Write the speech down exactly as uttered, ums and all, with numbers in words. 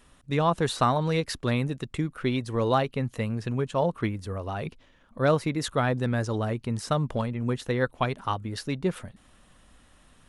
The author solemnly explained that the two creeds were alike in things in which all creeds are alike, or else he described them as alike in some point in which they are quite obviously different.